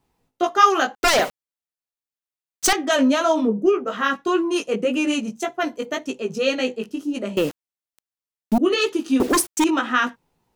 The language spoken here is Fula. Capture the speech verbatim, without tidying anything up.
to kawla toya caggal nyalawma gulɗo haa tolni e degereji capanɗe tati e jeenayi e kikiiɗe hee. Nguleeki kii ustiima haa